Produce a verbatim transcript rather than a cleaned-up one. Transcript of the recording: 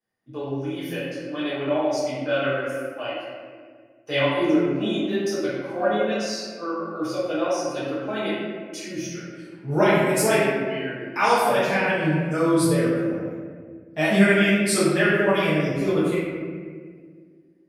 believe it when it would almost be better if, like, they all either leaned into the corniness or or something else. It's like they're playing it too straight. Right, it's like Really weird and Alpha sketchy. Academy knows they're corny. And you know what I mean? So they're corny and they appeal to ki